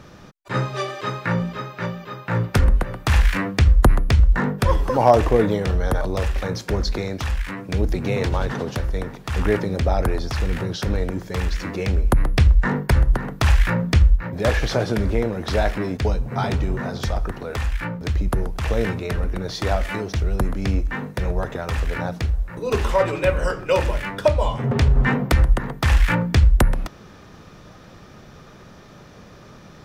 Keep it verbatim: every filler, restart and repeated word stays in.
I'm a hardcore gamer, man. I love playing sports games. And with the game, Line Coach, I think the great thing about it is it's going to bring so many new things to gaming. The exercises in the game are exactly what I do as a soccer player. The people playing the game are going to see how it feels to really be in a workout of an athlete. A little cardio never hurt nobody. Come on.